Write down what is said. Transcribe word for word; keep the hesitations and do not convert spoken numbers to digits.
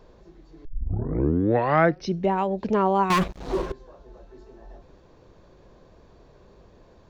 Тебя угнала.